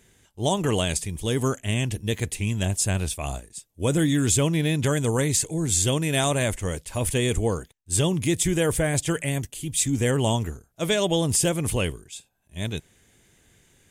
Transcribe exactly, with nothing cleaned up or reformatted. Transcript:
Longer-lasting flavor and nicotine that satisfies. Whether you're zoning in during the race or zoning out after a tough day at work, Zone gets you there faster and keeps you there longer. Available in seven flavors. And it